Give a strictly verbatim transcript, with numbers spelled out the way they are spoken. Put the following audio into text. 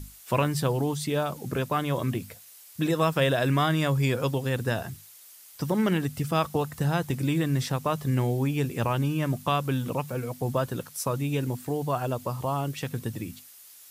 فرنسا وروسيا وبريطانيا وأمريكا، بالإضافة إلى ألمانيا وهي عضو غير دائم. تضمن الاتفاق وقتها تقليل النشاطات النووية الإيرانية مقابل رفع العقوبات الاقتصادية المفروضة على طهران بشكل تدريجي.